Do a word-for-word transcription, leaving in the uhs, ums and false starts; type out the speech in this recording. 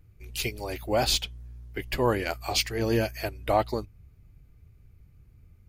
Kinglake West, Victoria, Australia and Docklands